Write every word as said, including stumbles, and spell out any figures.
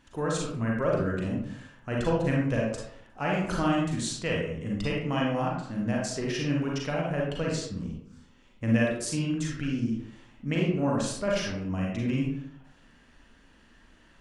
Of course, with my brother again, I told him that I inclined to stay and take my lot in that station in which God had placed me, and that it seemed to be made more especially my duty